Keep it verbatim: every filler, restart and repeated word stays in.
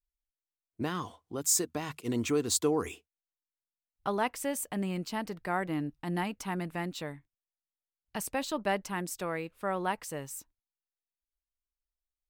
Now, let's sit back and enjoy the story. Alexis and the Enchanted Garden, a Nighttime Adventure. A special bedtime story for Alexis.